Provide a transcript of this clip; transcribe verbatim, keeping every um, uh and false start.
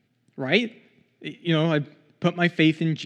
right? You know, I put my faith in